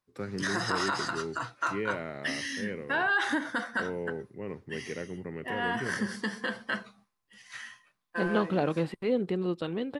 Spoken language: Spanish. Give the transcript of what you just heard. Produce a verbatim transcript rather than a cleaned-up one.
estás iluso ahí que yo quiera hacer o, o, bueno, me quiera comprometer, ¿entiendes? No, claro que sí, entiendo totalmente.